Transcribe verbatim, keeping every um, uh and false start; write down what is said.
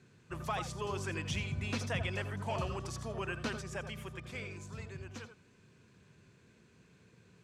The vice lords and the G Ds tagging every corner. Went to school with the thirteens, had beef with the kings, leading the trip.